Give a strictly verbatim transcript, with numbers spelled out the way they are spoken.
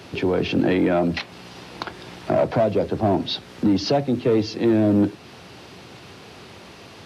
situation, a, um, a project of homes. The second case in